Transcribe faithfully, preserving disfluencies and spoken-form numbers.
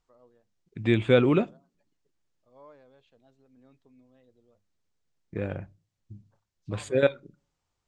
قوي يعني. دي الفئة الأولى. اه يا باشا، نازله مليون تمنمية دلوقتي. يا بس صعبه هي قوي.